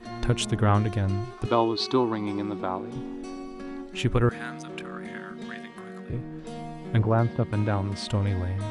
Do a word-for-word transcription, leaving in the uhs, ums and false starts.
touched the ground again. The bell was still ringing in the valley. She put her hands up to her hair, breathing quickly, and glanced up and down the stony lane.